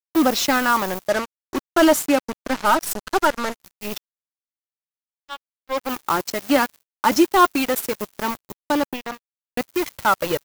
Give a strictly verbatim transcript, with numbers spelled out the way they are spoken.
वर्षाणाम् अनन्तरम् उत्पलस्य पुत्रः सुखवर्मन् आचर्य अजितापीडस्य पुत्रम् उत्पलपीडं प्रत्यष्ठापयत्।